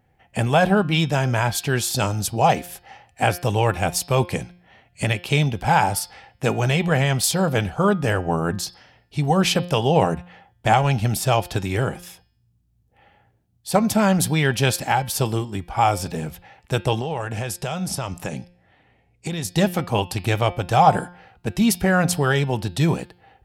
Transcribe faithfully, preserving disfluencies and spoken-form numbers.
And let her be thy master's son's wife, as the Lord hath spoken. And it came to pass that when Abraham's servant heard their words, he worshipped the Lord, bowing himself to the earth. Sometimes we are just absolutely positive that the Lord has done something. It is difficult to give up a daughter, but these parents were able to do it